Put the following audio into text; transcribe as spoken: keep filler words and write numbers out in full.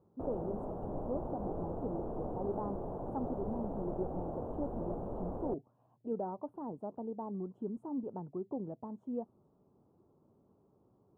về nhân sự chủ chốt trong bộ máy quyền lực của Taliban, song cho đến nay thì lực lượng này vẫn chưa thành lập chính phủ. Điều đó có phải do Taliban muốn chiếm xong địa bàn cuối cùng là Panjshir